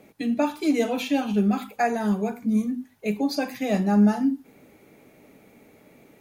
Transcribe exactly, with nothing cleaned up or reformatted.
Une partie des recherches de Marc-Alain Waknin est consacrée à Naaman.